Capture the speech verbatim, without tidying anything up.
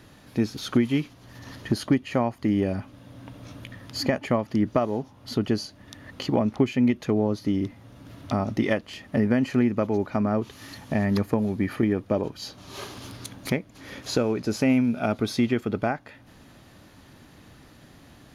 this squeegee to squeeze off the uh, sketch off the bubble. So just keep on pushing it towards the uh, the edge, and eventually the bubble will come out and your phone will be free of bubbles. Okay, so it's the same uh, procedure for the back.